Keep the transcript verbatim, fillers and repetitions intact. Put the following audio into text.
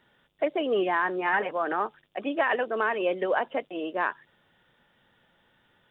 ဖိတ်စိတ်နေတာများတယ်ပေါ့နော်အဓိကအလုပ်သမားတွေရဲ့လိုအပ်ချက်တွေက